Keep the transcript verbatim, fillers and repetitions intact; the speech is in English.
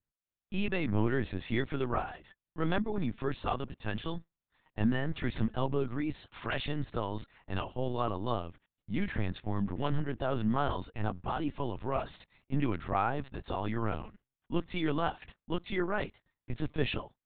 eBay Motors is here for the ride. Remember when you first saw the potential? And then through some elbow grease, fresh installs, and a whole lot of love, you transformed one hundred thousand miles and a body full of rust into a drive that's all your own. Look to your left, look to your right. It's official.